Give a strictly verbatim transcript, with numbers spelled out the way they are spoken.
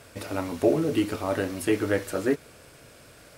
Lange Bohle, die gerade im Sägewerk zersägt.